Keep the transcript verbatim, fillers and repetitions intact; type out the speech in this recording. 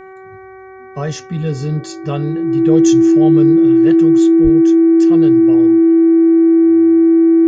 Beispiele sind dann die deutschen Formen Rettungsboot, Tannenbaum.